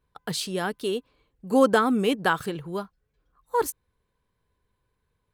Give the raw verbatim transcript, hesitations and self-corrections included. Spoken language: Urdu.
اشیاء کے گودام میں داخل ہوا اور